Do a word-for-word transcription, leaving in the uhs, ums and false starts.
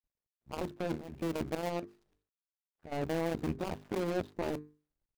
Vice President Judy Bell, uh, there was a doctor list on